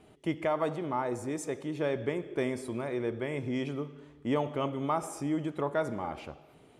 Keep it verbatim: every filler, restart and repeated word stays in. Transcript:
que cava demais. Esse aqui já é bem tenso, né? Ele é bem rígido e é um câmbio macio de troca as marchas.